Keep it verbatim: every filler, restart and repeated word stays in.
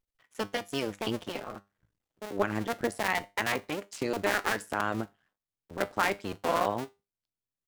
So that's you. Thank you. one hundred percent. And I think too, there are some reply people